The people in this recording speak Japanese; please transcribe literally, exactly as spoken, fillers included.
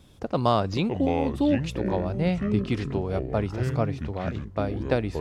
ただまあ人工臓器とかはね、できるとやっぱり助かる人がいっぱいいたり